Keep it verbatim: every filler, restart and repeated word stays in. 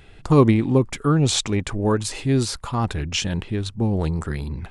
Toby looked earnestly towards his cottage and his bowling green.